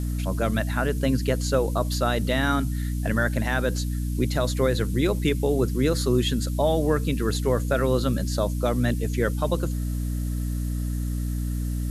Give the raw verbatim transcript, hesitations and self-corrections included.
government. How did things get so upside down? At American Habits, we tell stories of real people with real solutions, all working to restore federalism and self-government. If you're a public official,